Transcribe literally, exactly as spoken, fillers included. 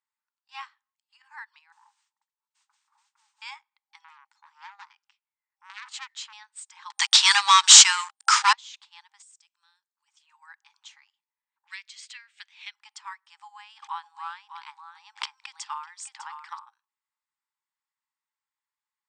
Yeah, you heard me right. It and I play a lick. Now's your chance to help the Canna Mom Show crush cannabis stigma with your entry. Register for the Hemp Guitar giveaway online at lamp and guitars dot com.